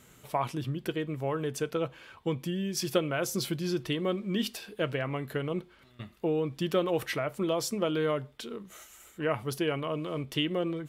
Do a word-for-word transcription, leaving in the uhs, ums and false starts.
fachlich mitreden wollen et cetera und die sich dann meistens für diese Themen nicht erwärmen können mhm. und die dann oft schleifen lassen, weil er halt, ja, weißt du, an, an, an Themen